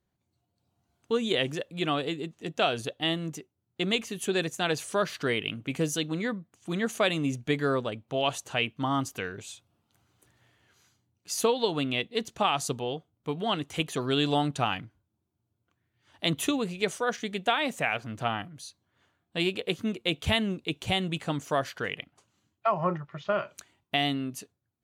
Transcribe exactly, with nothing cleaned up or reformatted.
Well, yeah, exa- you know, it, it, it does. And it makes it so that it's not as frustrating because like when you're when you're fighting these bigger like boss type monsters, soloing it, it's possible, but one, it takes a really long time. And two, it could get frustrating. You could die a thousand times. Like it, it can, it can, it can become frustrating. Oh, one hundred percent. And